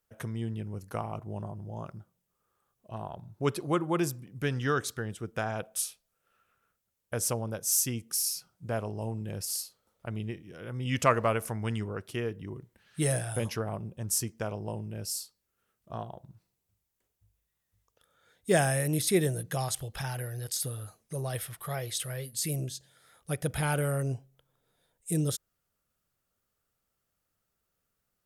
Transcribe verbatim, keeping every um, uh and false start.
communion with God one-on-one. Um, what, what, what has been your experience with that as someone that seeks that aloneness? I mean, I mean, you talk about it from when you were a kid, you would yeah. venture out and, and seek that aloneness. Um, yeah. And you see it in the gospel pattern. That's the, the life of Christ, right? It seems like the pattern in the